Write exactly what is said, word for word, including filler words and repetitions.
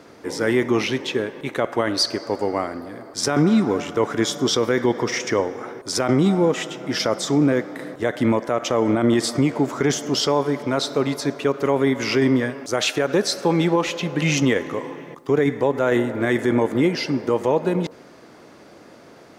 za Jego życie i kapłańskie powołanie, za miłość do Chrystusowego Kościoła, za miłość i szacunek, jakim otaczał namiestników Chrystusowych na stolicy Piotrowej w Rzymie, za świadectwo miłości bliźniego, której bodaj najwymowniejszym dowodem